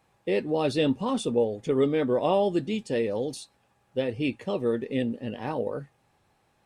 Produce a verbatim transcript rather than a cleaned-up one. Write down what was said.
It was impossible to remember all the details that he covered in an hour.